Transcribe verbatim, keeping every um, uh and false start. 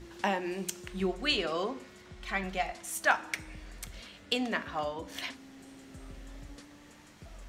um, your wheel can get stuck in that hole.